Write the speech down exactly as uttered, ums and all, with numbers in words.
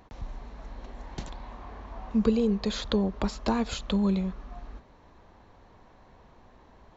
блин ты что поставь что ли